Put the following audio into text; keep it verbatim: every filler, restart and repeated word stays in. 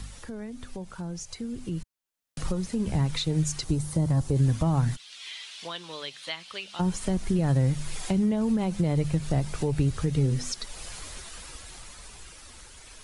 Current will cause two opposing actions to be set up in the bar. One will exactly offset the other, and no magnetic effect will be produced.